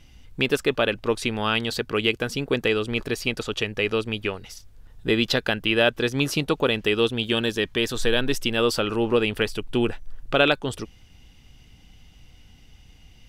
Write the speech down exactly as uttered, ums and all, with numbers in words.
mientras que para el próximo año se proyectan cincuenta y dos mil trescientos ochenta y dos millones. De dicha cantidad, tres mil ciento cuarenta y dos millones de pesos serán destinados al rubro de infraestructura, para la construcción